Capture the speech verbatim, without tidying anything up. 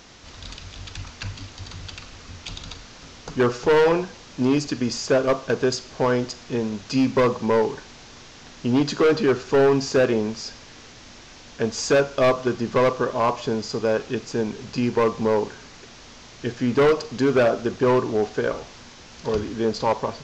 Your phone needs to be set up at this point in debug mode. You need to go into your phone settings and set up the developer options so that it's in debug mode. If you don't do that, the build will fail, or the, the install process.